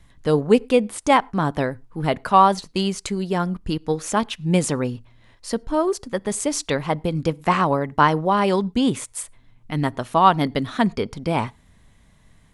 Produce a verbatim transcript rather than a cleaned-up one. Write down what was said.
the wicked stepmother who had caused these two young people such misery, supposed that the sister had been devoured by wild beasts, and that the fawn had been hunted to death.